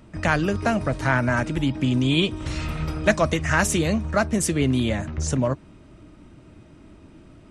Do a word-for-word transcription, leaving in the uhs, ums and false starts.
การเลือกตั้งประธานาธิบดีปีนี้และก่อติดหาเสียงรัฐเพนซิลเวเนียสมร